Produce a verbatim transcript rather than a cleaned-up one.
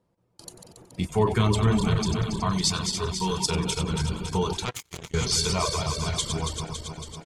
Before guns were invented, armies had to throw bullets at each other. The bullet touched, you had to sit out by the next war.